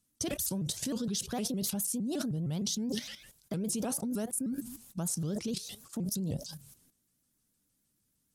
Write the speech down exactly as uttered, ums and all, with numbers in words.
Tipps und führe Gespräche mit faszinierenden Menschen, damit sie das umsetzen, was wirklich funktioniert.